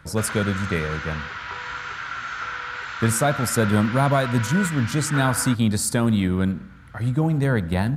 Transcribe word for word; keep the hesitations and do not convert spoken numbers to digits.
So let's go to Judea again. The disciples said to him, "Rabbi, the Jews were just now seeking to stone you, and are you going there again?"